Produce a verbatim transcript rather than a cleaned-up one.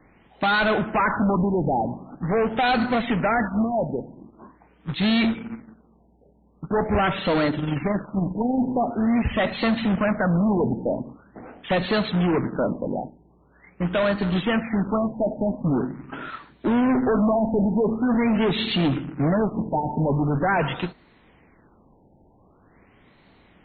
para o Pacto Mobilidade, voltado para cidades médias de população entre duzentos e cinquenta e setecentos e cinquenta mil habitantes. setecentos mil habitantes, aliás. Então, entre duzentos e cinquenta e setecentos mil. O, o nosso objetivo é investir nesse Pacto Mobilidade que